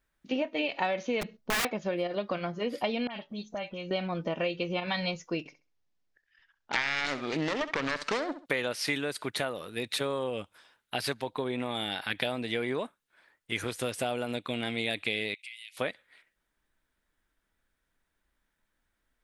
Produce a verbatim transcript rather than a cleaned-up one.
Fíjate, a ver si de pura casualidad lo conoces. Hay un artista que es de Monterrey que se llama Nesquik. Ah, no lo conozco, pero sí lo he escuchado. De hecho, hace poco vino a- acá donde yo vivo y justo estaba hablando con una amiga que, que fue.